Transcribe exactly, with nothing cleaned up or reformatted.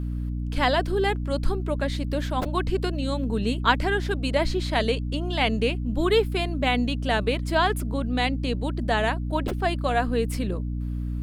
খেলাধুলার প্রথম প্রকাশিত সংগঠিত নিয়মগুলি আঠারোশো বিরাশি সালে ইংল্যান্ডে বুরি ফেন ব্যান্ডি ক্লাবের চার্লস গুডম্যান টেবুট দ্বারা কোডিফাই করা হয়েছিল।